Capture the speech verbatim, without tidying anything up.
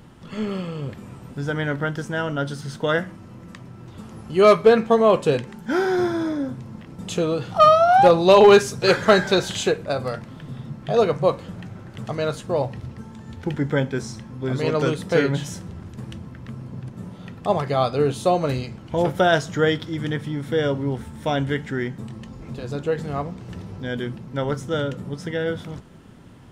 Does that mean an apprentice now, not just a squire? You have been promoted to the lowest apprenticeship ever. Hey, look, a book. I mean, a scroll. Poopy apprentice. I mean, a loose page. Oh my god, there is so many. Hold fast, Drake. Even if you fail, we will find victory. Okay, is that Drake's new album? Yeah, dude. No, what's the what's the guy who's?